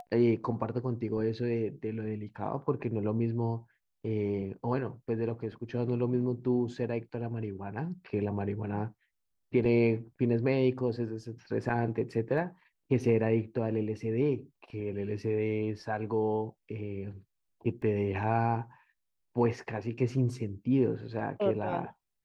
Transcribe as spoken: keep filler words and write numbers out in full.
Eh, comparto contigo eso de, de lo delicado, porque no es lo mismo, eh, o bueno, pues de lo que he escuchado, no es lo mismo tú ser adicto a la marihuana, que la marihuana tiene fines médicos, es estresante, etcétera, que ser adicto al L S D, que el L S D es algo eh, que te deja pues casi que sin sentidos, o sea, que Total. la,